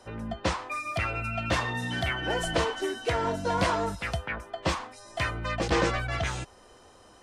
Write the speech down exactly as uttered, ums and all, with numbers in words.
Let's go together.